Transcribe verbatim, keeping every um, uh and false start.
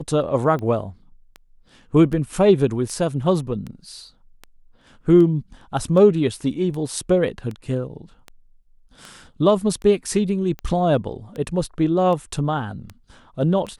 of Raguel, who had been favoured with seven husbands, whom Asmodeus the evil spirit had killed. Love must be exceedingly pliable, it must be love to man, and not